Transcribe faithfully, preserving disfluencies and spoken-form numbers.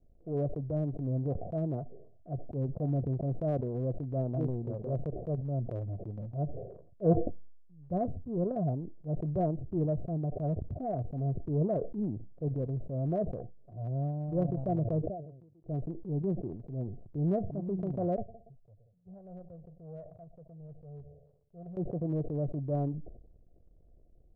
Och jag får barn som är en rockstjärna att uh, komma till en konsert och jag får barn att lyda. Jag har fått segment av den här filmen. Ja. Och där spelar han, alltså barn spelar samma karaktär som han spelar i Forgetting Sarah Marshall. Ah. Det är alltså samma karaktär som sin egen film. Som en spinner som vi kan kalla det. Det handlar helt enkelt om att han ska få med sig, han ska få med sig varför barn